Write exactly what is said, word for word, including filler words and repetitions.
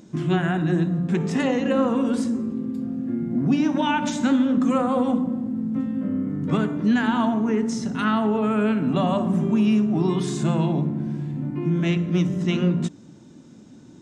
Planted potatoes, we watched them grow, but now it's our love we will sow. You make me think